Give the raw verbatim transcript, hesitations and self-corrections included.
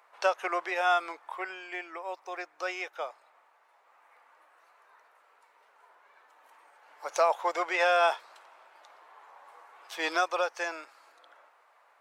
ينتقل بها من كل الأطر الضيقة وتأخذ بها في نظرة